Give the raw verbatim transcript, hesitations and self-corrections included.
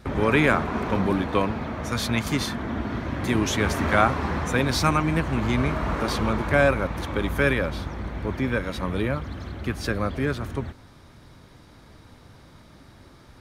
πορεία των πολιτών θα συνεχίσει και ουσιαστικά θα είναι σαν να μην έχουν γίνει τα σημαντικά έργα της περιφέρειας Ποτίδια Κασανδρία και της Εγνατίας αυτό